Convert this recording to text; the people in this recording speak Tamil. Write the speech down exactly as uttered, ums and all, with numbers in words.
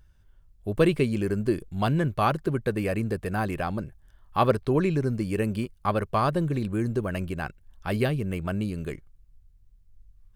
உபரிகையிலிருந்து மன்னன் பார்த்து விட்டதை அறிந்த தெனாலிராமன் அவர் தோளிலிருந்து இறங்கி அவர் பாதங்களில் வீழ்ந்து வணங்கினான் ஐயா என்னை மன்னியுங்கள்.